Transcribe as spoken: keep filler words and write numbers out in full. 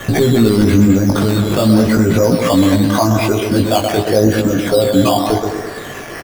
Delusions include some which result from the unconscious misapplication of certain opposites